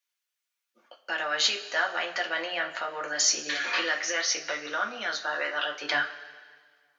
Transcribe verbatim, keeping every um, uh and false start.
Però Egipte va intervenir en favor de Síria i l'exèrcit babiloni es va haver de retirar.